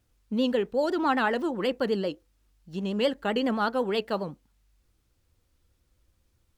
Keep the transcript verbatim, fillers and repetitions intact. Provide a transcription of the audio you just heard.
நீங்கள் போதுமான அளவு உழைப்பதில்லை. இனிமேல் கடினமாக உழைக்கவும்.